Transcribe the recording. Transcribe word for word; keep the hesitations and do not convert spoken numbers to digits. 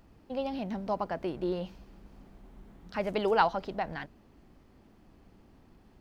นี่ก็ยังเห็นทำตัวปกติดีใครจะไปรู้เหรอว่าเขาคิดแบบนั้น